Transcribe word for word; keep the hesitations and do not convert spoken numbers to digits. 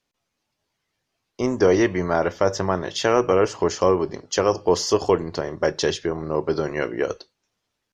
این دایه بیمعرفت منه. چقدر براش خوشحال بودیم. چقدر قصه خوردیم تا این بچهش بمونه و به دنیا بیاد.